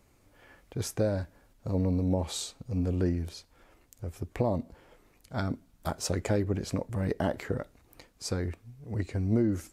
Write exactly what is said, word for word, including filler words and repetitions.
just there on the moss and the leaves of the plant. Um, that's okay, but it's not very accurate. So we can move